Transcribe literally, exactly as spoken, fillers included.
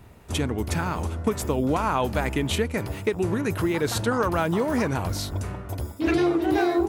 General Tao puts the wow back in chicken. It will really create a stir around your hen house. Hello, hello.